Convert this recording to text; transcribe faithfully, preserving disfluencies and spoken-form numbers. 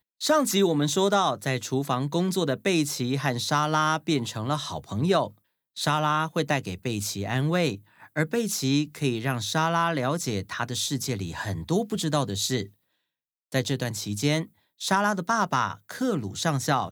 上集我们说到，在厨房工作的贝奇和莎拉变成了好朋友。莎拉会带给贝奇安慰，而贝奇可以让莎拉了解她的世界里很多不知道的事。在这段期间，莎拉的爸爸克鲁上校